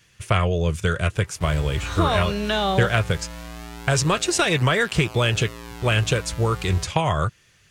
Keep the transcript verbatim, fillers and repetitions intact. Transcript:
foul of their ethics violation. Oh, al- no. Their ethics. As much as I admire Cate Blanchett, Blanchett's work in Tar,